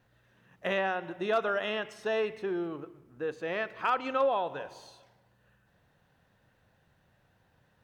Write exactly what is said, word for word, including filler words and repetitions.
And the other ants say to this ant, "How do you know all this?"